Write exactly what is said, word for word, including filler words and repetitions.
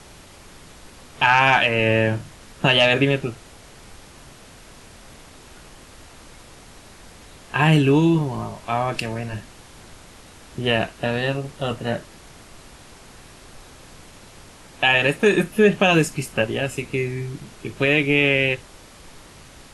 Ah, eh... Ay, a ver, dime tú. Ah, el humo. Ah, qué buena. Ya, a ver, otra. A ver, este, este es para despistar, ¿ya? Así que, que puede que